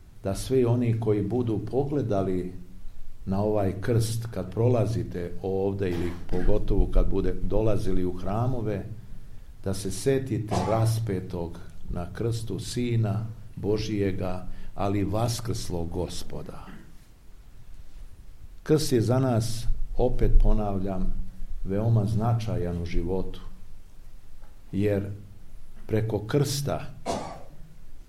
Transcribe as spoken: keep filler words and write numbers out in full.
da svi oni koji budu pogledali na ovaj krst kad prolazite ovdje ili pogotovo kad bude dolazili u hramove, da se setite raspetog na krstu Sina Božijega, ali vaskrslog Gospoda. Krst je za nas, opet ponavljam, veoma značajan u životu, jer preko krsta